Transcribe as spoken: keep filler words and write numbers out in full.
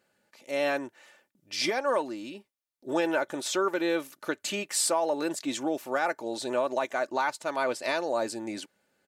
And generally, when a conservative critiques Saul Alinsky's Rule for Radicals, you know, like I, last time I was analyzing these,